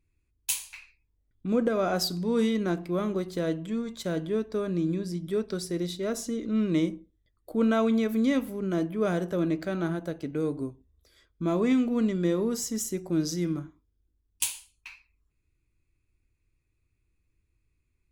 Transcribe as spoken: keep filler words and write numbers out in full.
Muda wa asubuhi na kiwango cha juu cha joto ni nyuzi joto Celsius nne. Kuna unyevunyevu na jua halitaonekana hata kidogo. Mawingu ni meusi siku nzima.